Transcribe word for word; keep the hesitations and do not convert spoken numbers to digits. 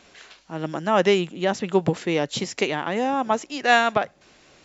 !alamak! nowadays you ask me go buffet ah cheesecake ah !aiya! must eat ah but